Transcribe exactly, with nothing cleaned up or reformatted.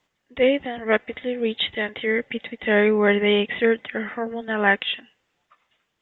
They then rapidly reach the anterior pituitary where they exert their hormonal action.